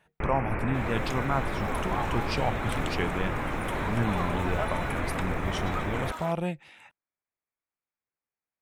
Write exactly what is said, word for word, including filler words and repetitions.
Prova a tenerli aggiornati su tutto ciò che succede nel mondo della pallacanestro. Io sono Federico Gasparri